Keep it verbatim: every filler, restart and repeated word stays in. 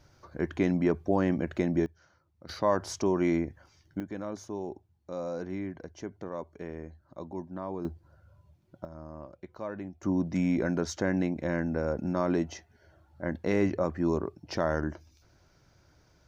It can be a poem, it can be a short story. You can also uh, read a chapter of a, a good novel uh, according to the understanding and uh, knowledge and age of your child.